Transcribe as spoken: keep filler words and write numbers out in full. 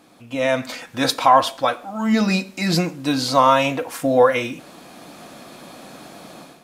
Again, this power supply really isn't designed for a